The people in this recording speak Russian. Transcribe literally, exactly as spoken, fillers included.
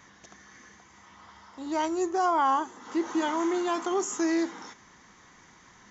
я не дала теперь у меня трусы